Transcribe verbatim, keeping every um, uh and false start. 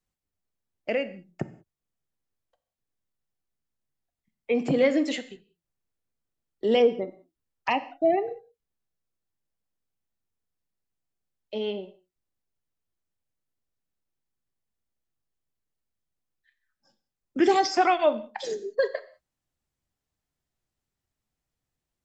رد. انت لازم تشوفيه، لازم. اكشن. ايه؟ بتاع الشراب.